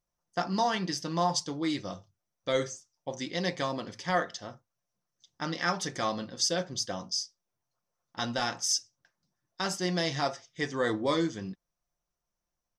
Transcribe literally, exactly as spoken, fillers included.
that mind is the master weaver, both of the inner garment of character and the outer garment of circumstance, and that, as they may have hitherto woven